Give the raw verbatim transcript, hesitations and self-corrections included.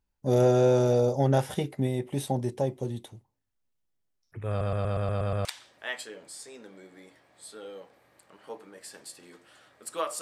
Euh, en Afrique, mais plus en détail, pas du tout. Bah, I actually haven't seen the movie, so I'm hoping it makes sense to you. Let's go outside.